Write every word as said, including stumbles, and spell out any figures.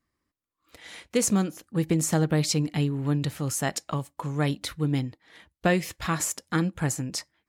This month, we've been celebrating a wonderful set of great women, both past and present,